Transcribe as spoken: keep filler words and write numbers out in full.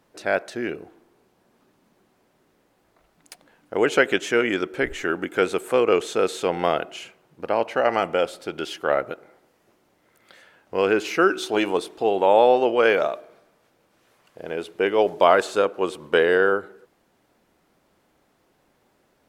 tattoo. I wish I could show you the picture because the photo says so much, but I'll try my best to describe it. Well, his shirt sleeve was pulled all the way up, and his big old bicep was bare.